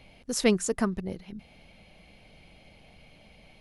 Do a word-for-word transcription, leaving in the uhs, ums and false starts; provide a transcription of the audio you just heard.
The Sphinx accompanied him.